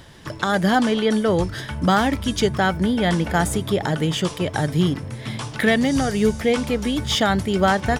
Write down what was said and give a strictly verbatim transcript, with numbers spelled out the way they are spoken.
आधा मिलियन लोग बाढ़ की चेतावनी या निकासी के आदेशों के अधीन। क्रेमलिन और यूक्रेन के बीच शांति वार्ता